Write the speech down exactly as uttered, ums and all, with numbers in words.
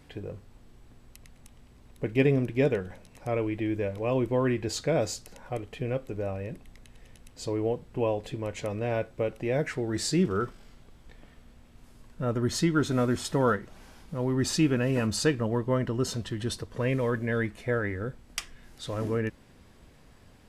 to them. But getting them together, how do we do that? Well, we've already discussed how to tune up the Valiant, so we won't dwell too much on that. But the actual receiver, uh, the receiver is another story. Now we receive an A M signal. We're going to listen to just a plain ordinary carrier. So I'm going to